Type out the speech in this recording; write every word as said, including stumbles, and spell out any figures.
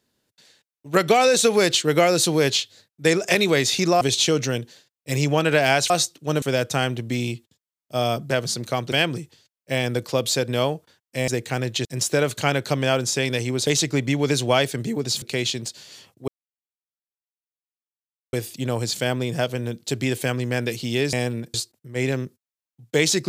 Regardless of which, regardless of which, they, anyways, he loved his children and he wanted to ask us, wanted for that time to be uh, having some conflict family. And the club said no. And they kind of just, instead of kind of coming out and saying that he was basically be with his wife and be with his vacations with, with you know, his family and having to be the family man that he is, and just made him basically